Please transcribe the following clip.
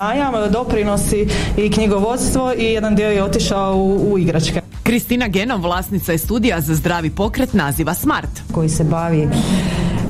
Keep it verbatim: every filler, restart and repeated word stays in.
Najam, doprinosi i knjigovodstvo i jedan dio je otišao u, u igračke. Kristina Genom, vlasnica je studija za zdravi pokret naziva Smart, koji se bavi